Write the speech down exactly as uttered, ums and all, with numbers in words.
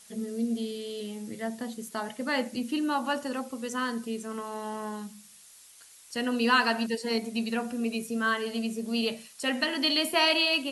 quindi in realtà ci sta, perché poi i film a volte troppo pesanti sono... Cioè non mi va, capito? Cioè ti devi troppo immedesimare, devi seguire. Cioè il bello delle serie che